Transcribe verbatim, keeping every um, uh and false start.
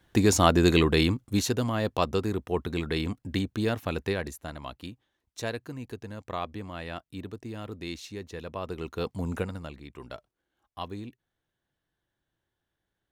സാമ്പത്തിക സാധ്യതകളുടെയും വിശദമായ പദ്ധതി റിപ്പോർട്ടുകളുടെയും ഡിപിആർ ഫലത്തെ അടിസ്ഥാനമാക്കി ചരക്ക് നീക്കത്തിന് പ്രാപ്യമായ ഇരുപത്തിയാറ് ദേശീയ ജലപാതകൾക്ക് മുൻഗണന നൽകിയിട്ടുണ്ട്. അവയിൽ